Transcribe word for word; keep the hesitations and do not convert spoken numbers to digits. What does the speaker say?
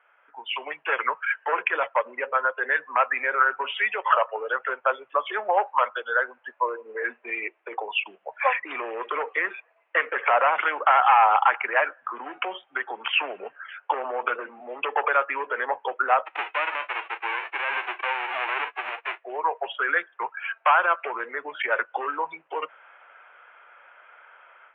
consumo interno, porque las familias van a tener más dinero en el bolsillo para poder enfrentar la inflación o mantener algún tipo de nivel de, de consumo. Y lo otro es empezar a, a, a crear grupos de consumo, como desde el mundo cooperativo tenemos Cooplat, Coparma, pero se pueden crear los modelos como Econo o Selecto para poder negociar con los importadores